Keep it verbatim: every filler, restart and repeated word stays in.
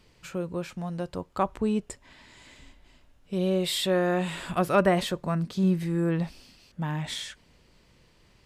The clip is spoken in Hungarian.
mosolygós mondatok kapuit, és az adásokon kívül más